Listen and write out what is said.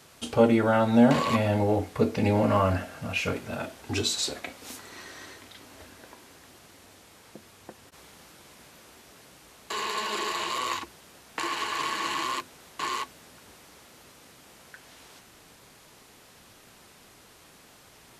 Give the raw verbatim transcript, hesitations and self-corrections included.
putty around there, and we'll put the new one on. I'll show you that in just a second.